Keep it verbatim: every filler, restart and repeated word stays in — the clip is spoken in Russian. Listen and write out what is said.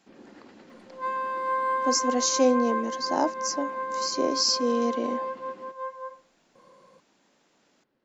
Возвращение мерзавца все серии.